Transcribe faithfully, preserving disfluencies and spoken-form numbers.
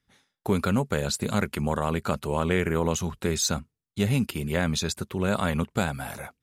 Kuinka nopeasti arkimoraali katoaa leiriolosuhteissa ja henkiin jäämisestä tulee ainut päämäärä.